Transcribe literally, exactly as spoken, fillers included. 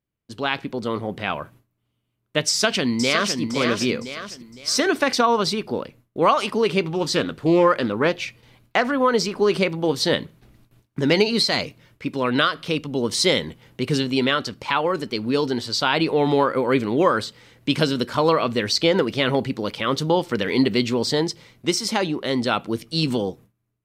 black people don't hold power. That's such a nasty such a point nasty, of view. Nasty, nasty. Sin affects all of us equally. We're all equally capable of sin. The poor and the rich. Everyone is equally capable of sin. The minute you say people are not capable of sin because of the amount of power that they wield in a society, or more, or even worse, because of the color of their skin, that we can't hold people accountable for their individual sins, this is how you end up with evil